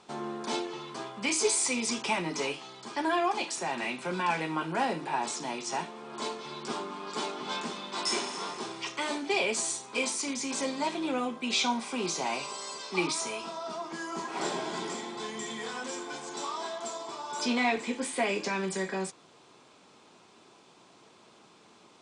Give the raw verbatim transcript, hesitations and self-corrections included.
This is Susie Kennedy, an ironic surname from Marilyn Monroe impersonator. And this is Susie's eleven-year-old Bichon Frise, Lucy. Do you know, people say diamonds are a girl's